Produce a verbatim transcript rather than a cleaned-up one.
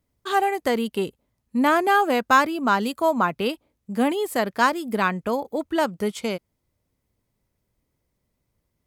ઉદાહરણ તરીકે, નાના વેપારી માલિકો માટે ઘણી સરકારી ગ્રાન્ટો ઉપલબ્ધ છે.